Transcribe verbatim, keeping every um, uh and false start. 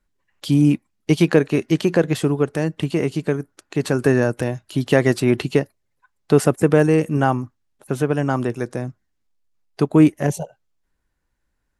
कि एक एक करके एक एक करके शुरू करते हैं, ठीक है, एक एक करके चलते जाते हैं कि क्या क्या चाहिए, ठीक है। तो सबसे पहले नाम, सबसे पहले नाम देख लेते हैं। तो कोई ऐसा,